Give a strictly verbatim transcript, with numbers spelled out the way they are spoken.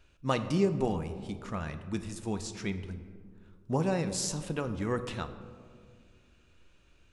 "My dear boy," he cried, with his voice trembling, "what I have suffered on your account!